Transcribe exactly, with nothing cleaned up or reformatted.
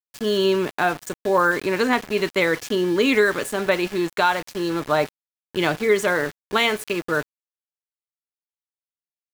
team of support. You know, it doesn't have to be that they're a team leader, but somebody who's got a team of like, you know, here's our landscaper,